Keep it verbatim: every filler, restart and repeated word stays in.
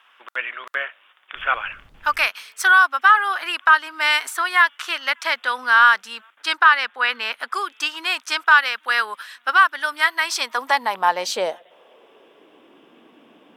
ဘယ်ဒီလိုပဲသူစားပါတယ်ဟုတ်ကဲ့ဆိုတော့ဘဘတို့အဲ့ဒီပါလီမန်အစိုးရခေတ်လက်ထက်တုန်းကဒီကျင်းပတဲ့ပွဲနဲ့အခုဒီနေ့ကျင်းပတဲ့ပွဲကိုဘဘဘယ်လိုများနှိုင်းယှဉ်သုံးသပ်နိုင်ပါလဲရှင့်